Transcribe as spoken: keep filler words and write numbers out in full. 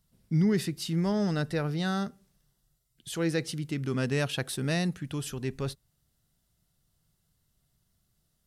Nous, effectivement, on intervient sur les activités hebdomadaires chaque semaine, plutôt sur des postes